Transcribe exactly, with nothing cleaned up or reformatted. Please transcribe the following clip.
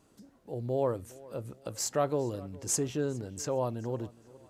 or more of, of, of struggle and decision and so on in order